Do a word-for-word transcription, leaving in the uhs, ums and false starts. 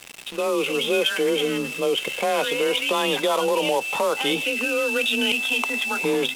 those resistors and those capacitors, things got a little more perky. Here's